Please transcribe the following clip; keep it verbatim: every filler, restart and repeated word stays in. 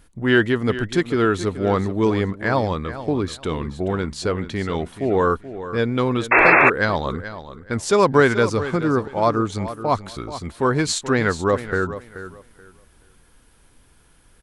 We are given the particulars of one William Allen of Holystone, born in seventeen oh four and known as Piper Allen, and celebrated as a hunter of otters and foxes, and for his strain of rough-haired